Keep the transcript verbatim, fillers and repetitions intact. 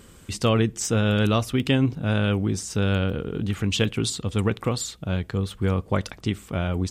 We started uh, last weekend uh, with uh, different shelters of the Red Cross because uh, we are quite active uh, with